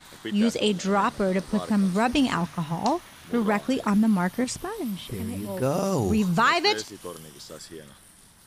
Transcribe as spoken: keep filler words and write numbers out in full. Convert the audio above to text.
Use a dropper to put some rubbing alcohol directly on the marker sponge. There you go. Revive it.